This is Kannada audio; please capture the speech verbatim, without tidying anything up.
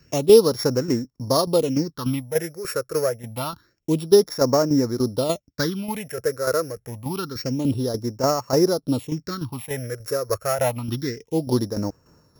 ಅದೇ ವರ್ಷದಲ್ಲಿ ಬಾಬರನು ತಮ್ಮಿಬ್ಬರಿಗೂ ಶತ್ರುವಾಗಿದ್ದ ಉಜ್ಬೇಕ್ ಶಬಾನಿಯ ವಿರುದ್ಧ ತೈಮೂರಿ ಜೊತೆಗಾರ ಮತ್ತು ದೂರದ ಸಂಬಂಧಿಯಾಗಿದ್ದ ಹೈರಾತ್ನ ಸುಲ್ತಾನ್ ಹುಸೇನ್ ಮಿರ್ಜಾ ಬಖಾರಾನೊಂದಿಗೆ ಒಗ್ಗೂಡಿದನು.